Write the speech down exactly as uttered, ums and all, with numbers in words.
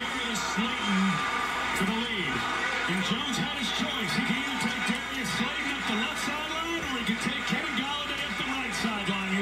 Slayton for the lead. And Jones had his choice. He can either take Darius Slayton up the left sideline or he can take Kenny Golladay up the right sideline.